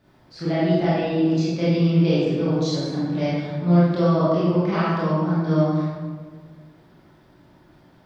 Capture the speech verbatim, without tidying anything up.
Sulla vita dei dei cittadini inglesi, Doce, ho sempre molto evocato quando